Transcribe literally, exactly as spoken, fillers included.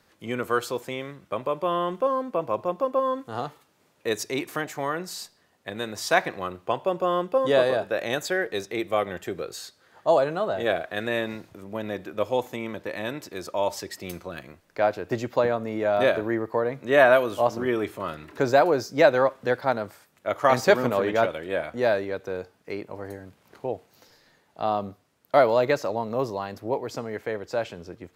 universal theme. Bum bum bum bum bum bum bum bum bum. Uh huh. It's eight French horns, and then the second one, bum bum bum bum. Yeah, bum, yeah. The answer is eight Wagner tubas. Oh, I didn't know that. Yeah, and then when they the whole theme at the end is all sixteen playing. Gotcha. Did you play on the uh, yeah. the re-recording? Yeah, that was awesome. Really fun. Because that was yeah, they're they're kind of across the room from each got, other. Yeah. Yeah, you got the eight over here. Cool. Um, all right. Well, I guess along those lines, what were some of your favorite sessions that you've